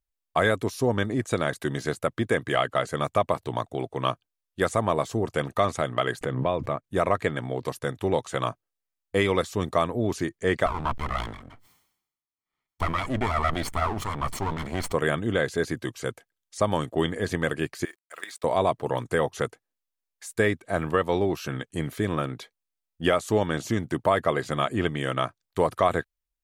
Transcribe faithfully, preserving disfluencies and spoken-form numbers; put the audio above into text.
Ajatus Suomen itsenäistymisestä pitempiaikaisena tapahtumakulkuna ja samalla suurten kansainvälisten valta- ja rakennemuutosten tuloksena ei ole suinkaan uusi eikä omaperäinen. Tämä idea lävistää useimmat Suomen historian yleisesitykset, samoin kuin esimerkiksi Risto Alapuron teokset State and Revolution in Finland ja Suomen synty paikallisena ilmiönä tuhatkahdeksansataakolmekymmentä